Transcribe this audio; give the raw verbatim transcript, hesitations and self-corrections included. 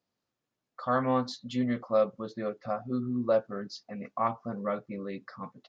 Carmont's junior club was the Otahuhu Leopards in the Auckland Rugby League competition.